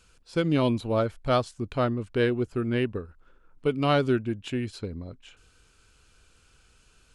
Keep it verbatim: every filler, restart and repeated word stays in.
Simeon's wife passed the time of day with her neighbor, but neither did she say much.